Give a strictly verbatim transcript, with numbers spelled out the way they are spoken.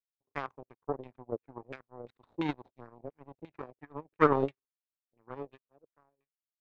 passage according to what you would have for us to see this morning. Let me the teacher, I feel very carefully and arrange it, edify